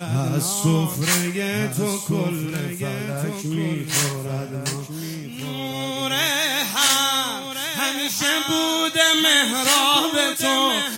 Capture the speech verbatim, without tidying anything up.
از سفره تو کل فلک میخورد. نور حق همیشه بوده محراب تو،